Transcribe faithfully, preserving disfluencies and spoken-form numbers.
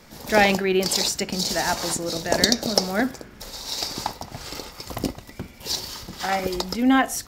Dry ingredients are sticking to the apples a little better, a little more. I do not